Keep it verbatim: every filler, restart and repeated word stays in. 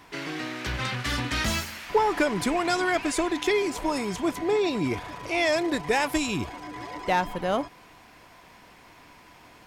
Welcome to another episode of Cheese Please with me and Daffy. Daffodil.